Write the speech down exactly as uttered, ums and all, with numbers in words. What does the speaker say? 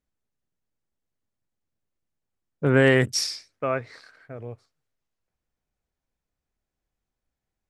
ماشي طيب. خلاص.